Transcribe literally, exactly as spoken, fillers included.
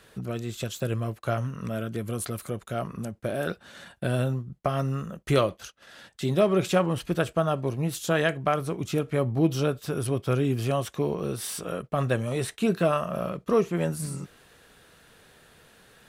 dwadzieścia cztery małpka radio wrocław kropka p l. Pan Piotr. Dzień dobry, chciałbym spytać pana burmistrza, jak bardzo ucierpiał budżet Złotoryi w związku z pandemią. Jest kilka próśb, więc